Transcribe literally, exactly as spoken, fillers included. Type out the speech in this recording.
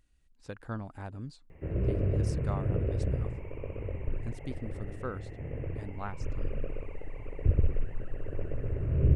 said Colonel Adams, taking his cigar out of his mouth, and speaking for the first and last time.